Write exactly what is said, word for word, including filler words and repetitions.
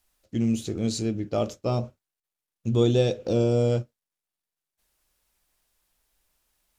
Günümüz teknolojisiyle birlikte artık daha böyle